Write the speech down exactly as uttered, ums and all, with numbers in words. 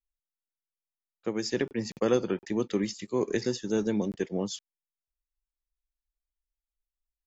Cabecera y principal atractivo turístico es la ciudad de Montehermoso.